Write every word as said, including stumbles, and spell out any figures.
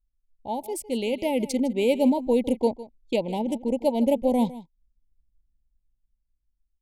ஆபீஸ்க்கு லேட் ஆயிடுச்சுன்னு வேகமா போயிட்டு இருக்கோம். எவனாவது குறுக்க வந்துட போறான்.